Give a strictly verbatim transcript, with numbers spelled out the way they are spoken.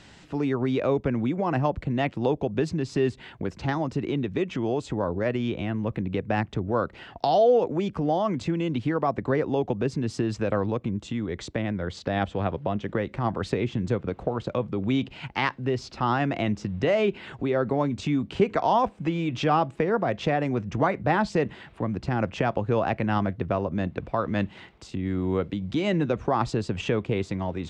fully reopen, we want to help connect local businesses with talented individuals who are ready and looking to get back to work. All week long, tune in to hear about the great local businesses that are looking to expand their staffs. We'll have a bunch of great conversations over the course of the week at this time. And today, we are going to kick off the job fair by chatting with Dwight Bassett from the Town of Chapel Hill Economic Development Department to begin the process of showcasing all these